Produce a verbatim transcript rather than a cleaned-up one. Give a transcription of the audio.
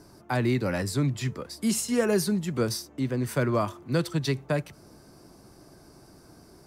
aller dans la zone du boss. Ici, à la zone du boss, il va nous falloir notre jetpack